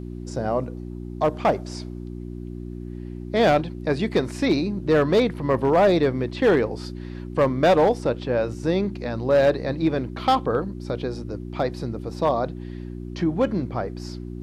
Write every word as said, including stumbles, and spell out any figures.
sound are pipes. And, as you can see, they are made from a variety of materials, from metal such as zinc and lead and even copper, such as the pipes in the facade, to wooden pipes.